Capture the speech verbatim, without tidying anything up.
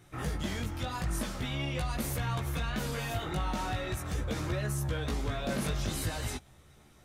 You've got to be yourself and realize and whisper the words that she says.